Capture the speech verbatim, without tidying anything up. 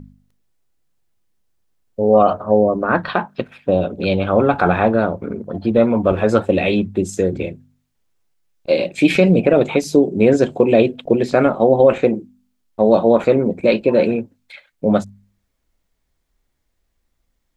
هو هو معاك حق في، يعني هقول لك على حاجة دي دايما بلاحظها في العيد بالذات يعني. آه، في فيلم كده بتحسه بينزل كل عيد كل سنة، هو هو الفيلم، هو هو فيلم تلاقي كده إيه،